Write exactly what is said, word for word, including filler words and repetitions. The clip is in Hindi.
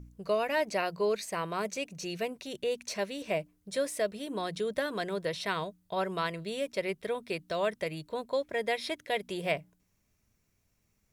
गौड़ा जागोर सामाजिक जीवन की एक छवि है जो सभी मौजूदा मनोदशाओं और मानवीय चरित्रों के तौर तरीकों को प्रदर्शित करती है।